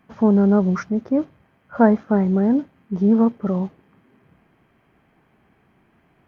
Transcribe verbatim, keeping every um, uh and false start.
Фононавушники Hi-Fi Man Diva Pro.